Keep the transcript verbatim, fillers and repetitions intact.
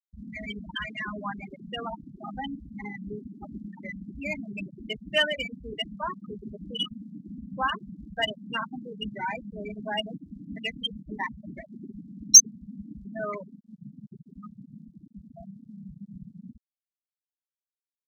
And I now wanted to fill up the oven, and we can put it here, and we can just fill it into this box, which is a clean box, but it's not completely dry, so we're going to dry this, and just need to come back to it. So